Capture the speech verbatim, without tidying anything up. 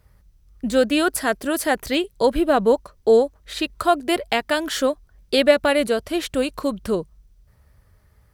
যদিও ছাত্রছাত্রী, অভিভাবক ও শিক্ষকদের একাংশ এ ব্যাপারে যথেষ্টই ক্ষুব্ধ।